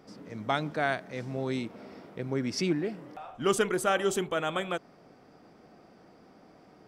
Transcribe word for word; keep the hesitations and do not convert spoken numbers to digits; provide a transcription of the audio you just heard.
En banca es muy, es muy visible. Los empresarios en Panamá en